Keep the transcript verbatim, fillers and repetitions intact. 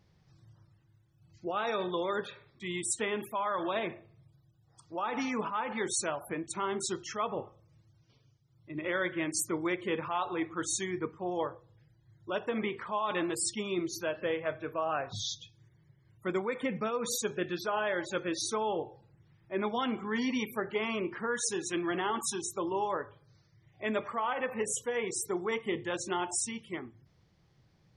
Why, O Lord, do you stand far away? Why do you hide yourself in times of trouble? In arrogance, the wicked hotly pursue the poor. Let them be caught in the schemes that they have devised. For the wicked boasts of the desires of his soul, and the one greedy for gain curses and renounces the Lord. In the pride of his face, the wicked does not seek him.